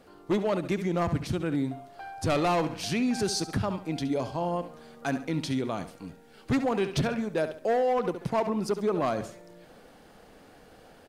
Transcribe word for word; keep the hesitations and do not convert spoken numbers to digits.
We want to give you an opportunity to allow Jesus to come into your heart and into your life. We want to tell you that all the problems of your life